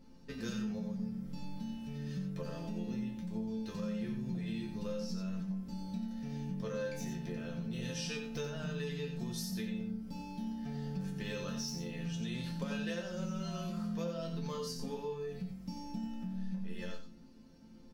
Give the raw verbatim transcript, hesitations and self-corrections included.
гармонь, про улыбку твою и глаза. Про тебя мне шептали кусты в белоснежных полях под Москвой. Я